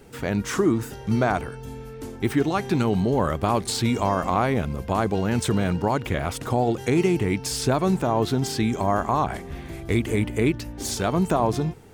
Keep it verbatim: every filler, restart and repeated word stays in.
and truth matter. If you'd like to know more about C R I and the Bible Answer Man broadcast, call eight eight eight, seven thousand, C R I, eight eight eight, seven thousand,